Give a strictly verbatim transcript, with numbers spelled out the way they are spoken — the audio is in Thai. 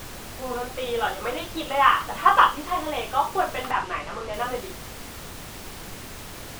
วงดนตรีเหรอยังไม่ได้คิดเลยอะแต่ถ้าจัดที่ชายทะเลก็ควรเป็นแบบไหนนะมึงแนะนำเลยดิ